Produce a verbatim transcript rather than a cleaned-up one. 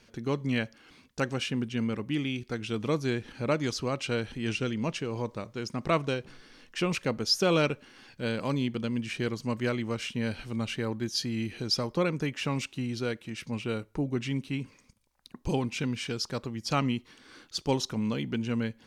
tygodnie. Tak właśnie będziemy robili. Także drodzy radiosłuchacze, jeżeli macie ochotę, to jest naprawdę książka bestseller. O niej będziemy dzisiaj rozmawiali właśnie w naszej audycji z autorem tej książki. Za jakieś może pół godzinki połączymy się z Katowicami, z Polską, no i będziemy